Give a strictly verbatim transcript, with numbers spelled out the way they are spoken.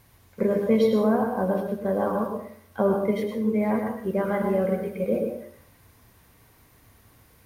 Prozesua adostuta dago, hauteskundeak iragarri aurretik ere.